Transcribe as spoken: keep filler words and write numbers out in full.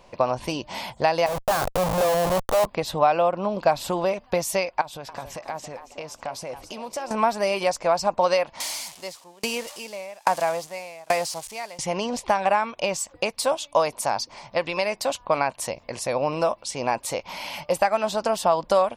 Conocí. La lealtad es lo único que su valor nunca sube pese a su escasez, escasez. Y muchas más de ellas que vas a poder descubrir y leer a través de redes sociales. En Instagram es Hechos o Hechas. El primer Hechos con H, el segundo sin H. Está con nosotros su autor,